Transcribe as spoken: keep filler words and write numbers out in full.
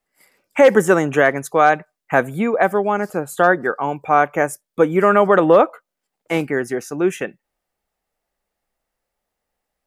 Hey Brazilian Dragon Squad, have you ever wanted to start your own podcast but you don't know where to look? Anchor is your solution.